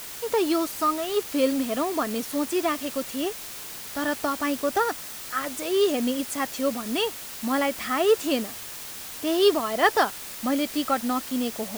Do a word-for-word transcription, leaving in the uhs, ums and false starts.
नि त यो सँगै फिल्म हेरौँ भन्ने सोचिराखेको थिएँ, तर तपाईँको त आजै हेर्ने इच्छा थियो भन्ने मलाई थाहै थिएन। त्यही भएर त मैले टिकट नकिनेको हो।